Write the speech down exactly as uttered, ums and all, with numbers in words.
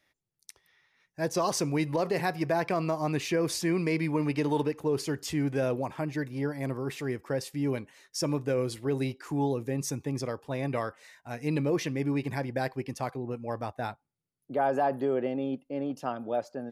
That's awesome. We'd love to have you back on the on the show soon, maybe when we get a little bit closer to the one hundred year anniversary of Crestview and some of those really cool events and things that are planned are uh, into motion. Maybe we can have you back. We can talk a little bit more about that. Guys, I'd do it any any time, Weston.